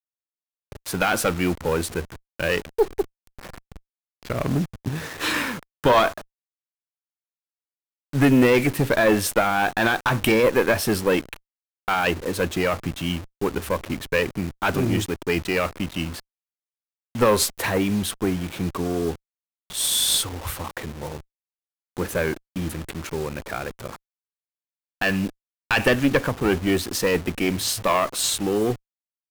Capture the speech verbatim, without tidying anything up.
So that's a real positive, right? Charming. But the negative is that, and I, I get that this is like, aye, it's a J R P G, what the fuck are you expecting? I don't mm. usually play J R P Gs. There's times where you can go so fucking long without even controlling the character. And I did read a couple of reviews that said the game starts slow,